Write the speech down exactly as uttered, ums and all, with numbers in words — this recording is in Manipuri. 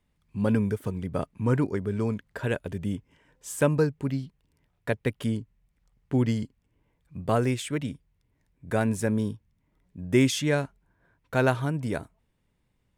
ꯃꯅꯨꯡꯗ ꯐꯪꯂꯤꯕ ꯃꯔꯨꯑꯣꯏꯕ ꯂꯣꯟ ꯈꯔ ꯑꯗꯨꯗꯤ ꯁꯝꯕꯜꯄꯨꯔꯤ, ꯀꯠꯇꯛꯀꯤ, ꯄꯨꯔꯤ, ꯕꯥꯂꯦꯁ꯭ꯋꯥꯔꯤ, ꯒꯟꯖꯥꯃꯤ, ꯗꯦꯁꯤꯌꯥ, ꯀꯥꯂꯥꯍꯟꯗꯤꯌꯥ,